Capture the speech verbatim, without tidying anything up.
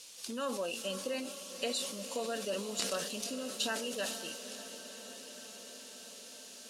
No voy en tren es un cover del músico argentino Charly García.